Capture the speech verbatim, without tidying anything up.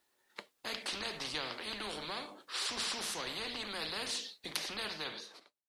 Akken ad geɣ iluɣma ccucufeɣ yal imalas deg tnerdabt.